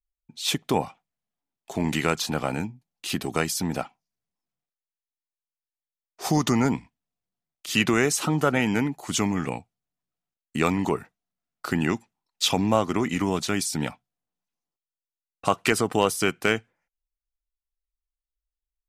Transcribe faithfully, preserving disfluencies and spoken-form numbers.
식도와 공기가 지나가는 기도가 있습니다. 후두는 기도의 상단에 있는 구조물로 연골, 근육, 점막으로 이루어져 있으며 밖에서 보았을 때